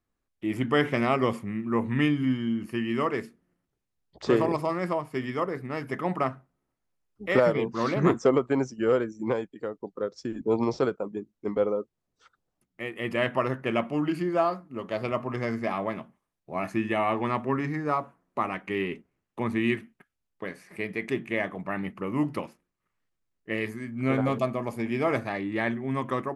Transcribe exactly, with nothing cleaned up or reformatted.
y sí puedes generar los, los mil seguidores. Pero solo Sí, son esos seguidores, nadie te compra. Ese es el claro. problema. Solo tienes seguidores y nadie te va a comprar. Sí, no, no sale tan bien, en verdad. E- Entonces parece que la publicidad, lo que hace la publicidad es decir, ah, bueno, ahora sí ya hago una publicidad para que conseguir, pues, gente que quiera comprar mis productos. Es, no, no Claro. tanto los seguidores, hay uno que otro